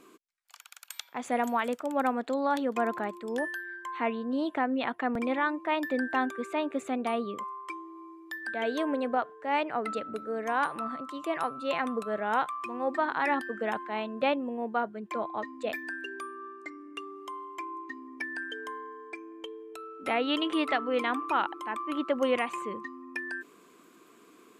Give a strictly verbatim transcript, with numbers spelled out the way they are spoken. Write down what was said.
Assalamualaikum warahmatullahi wabarakatuh. Hari ini kami akan menerangkan tentang kesan-kesan daya. Daya menyebabkan objek bergerak, menghentikan objek yang bergerak, mengubah arah pergerakan dan mengubah bentuk objek. Daya ni kita tak boleh nampak, tapi kita boleh rasa.